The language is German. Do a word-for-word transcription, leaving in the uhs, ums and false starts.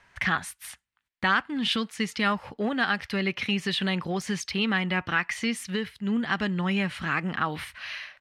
Podcasts. Datenschutz ist ja auch ohne aktuelle Krise schon ein großes Thema in der Praxis, wirft nun aber neue Fragen auf.